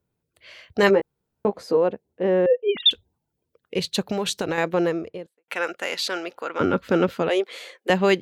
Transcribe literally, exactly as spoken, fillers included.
Nem, sokszor, ö, és, és csak mostanában nem érzékelem teljesen, mikor vannak fenn a falaim, de hogy